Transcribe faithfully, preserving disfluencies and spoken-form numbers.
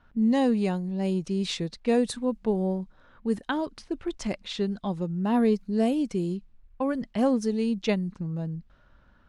No young lady should go to a ball without the protection of a married lady or an elderly gentleman.